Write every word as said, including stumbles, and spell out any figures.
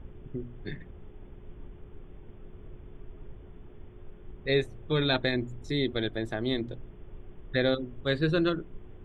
Es por la, pen- sí, por el pensamiento. Pero pues eso no,